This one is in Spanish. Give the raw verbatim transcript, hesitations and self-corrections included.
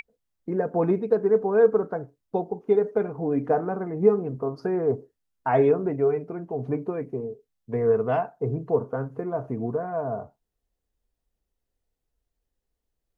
Y la política tiene poder, pero tampoco quiere perjudicar la religión. Y entonces ahí es donde yo entro en conflicto de que de verdad es importante la figura